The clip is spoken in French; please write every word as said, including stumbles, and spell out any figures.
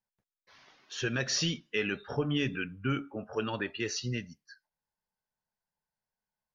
Ce maxi est le premier de deux comprenant des pièces inédites.